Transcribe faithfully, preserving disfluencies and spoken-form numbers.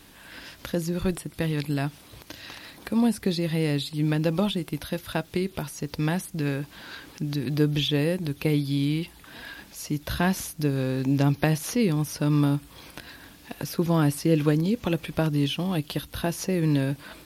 très heureux de cette période-là. Comment est-ce que j'ai réagi ? Ben, d'abord, j'ai été très frappée par cette masse de, de, d'objets, de cahiers, ces traces de, d'un passé, en somme, souvent assez éloigné pour la plupart des gens, et qui retraçaient une,